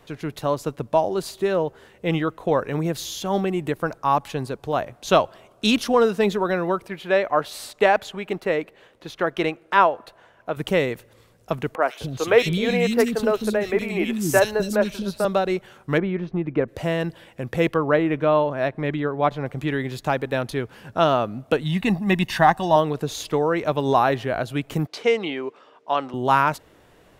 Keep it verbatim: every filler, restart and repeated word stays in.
which would tell us that the ball is still in your court. And we have so many different options at play. So each one of the things that we're going to work through today are steps we can take to start getting out of the cave of depression. So maybe you need to take some notes today. Maybe you need to send this message to somebody. Or maybe you just need to get a pen and paper ready to go. Heck, maybe you're watching on a computer. You can just type it down too. Um, but you can maybe track along with the story of Elijah as we continue on last